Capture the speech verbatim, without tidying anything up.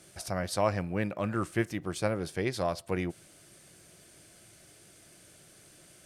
Last time I saw him win under fifty percent of his faceoffs, but he